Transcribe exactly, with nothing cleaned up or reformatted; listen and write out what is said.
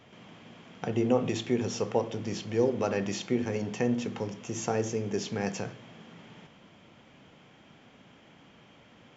I did not dispute her support to this bill, but I dispute her intent to politicising this matter.